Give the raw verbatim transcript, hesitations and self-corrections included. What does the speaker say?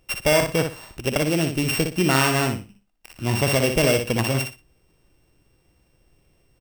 sport, perché praticamente in settimana, non so se avete letto, ma